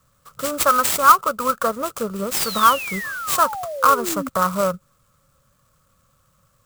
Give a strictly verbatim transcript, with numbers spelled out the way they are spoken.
इन समस्याओं को दूर करने के लिए सुधार की सख्त आवश्यकता है।